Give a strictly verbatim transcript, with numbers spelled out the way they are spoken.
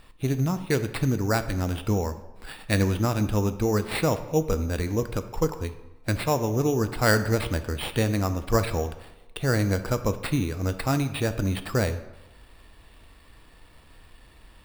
He did not hear the timid rapping on his door, and it was not until the door itself opened that he looked up quickly and saw the little retired dressmaker standing on the threshold, carrying a cup of tea on a tiny Japanese tray.